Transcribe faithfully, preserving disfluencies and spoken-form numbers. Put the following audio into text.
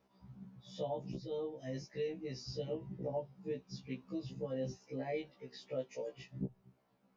Soft serve ice cream is served topped with sprinkles for a slight extra charge.